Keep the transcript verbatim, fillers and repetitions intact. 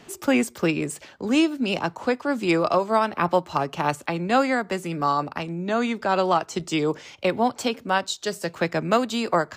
Please, please leave me a quick review over on Apple Podcasts. I know you're a busy mom. I know you've got a lot to do. It won't take much, just a quick emoji or a